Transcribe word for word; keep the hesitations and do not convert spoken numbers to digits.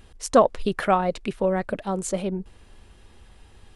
"Stop," he cried before I could answer him.